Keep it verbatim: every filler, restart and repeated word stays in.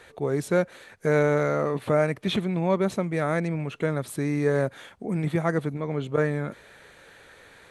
كويسة. آه، فنكتشف ان هو مثلا بيعاني من مشكلة نفسية، وان في حاجة في دماغه مش باينة.